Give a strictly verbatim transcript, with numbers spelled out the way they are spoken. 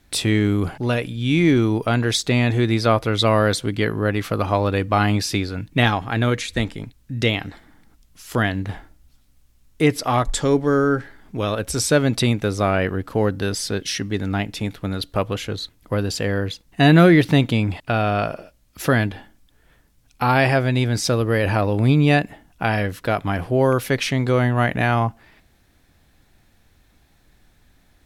to let you understand who these authors are as we get ready for the holiday buying season. Now, I know what you're thinking. Dan, friend, it's October, well, it's the seventeenth as I record this. It should be the nineteenth when this publishes or this airs. And I know you're thinking, uh, friend, I haven't even celebrated Halloween yet. I've got my horror fiction going right now.